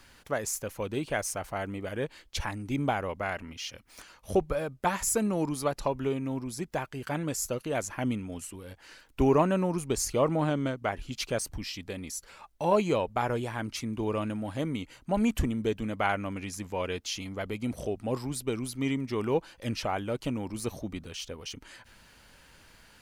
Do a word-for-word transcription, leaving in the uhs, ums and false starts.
و استفاده‌ای که از سفر میبره چندین برابر میشه. خب بحث نوروز و تابلو نوروزی دقیقاً مصداقی از همین موضوعه. دوران نوروز بسیار مهمه، بر هیچ کس پوشیده نیست. آیا برای همچین دوران مهمی ما میتونیم بدون برنامه ریزی وارد شیم و بگیم خب ما روز به روز میریم جلو، انشاءالله که نوروز خوبی داشته باشیم؟